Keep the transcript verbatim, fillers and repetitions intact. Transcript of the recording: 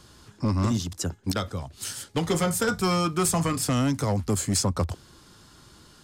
mmh. l'Égypte. D'accord. Donc vingt-sept deux cent vingt-cinq quarante-neuf huit cent quatre.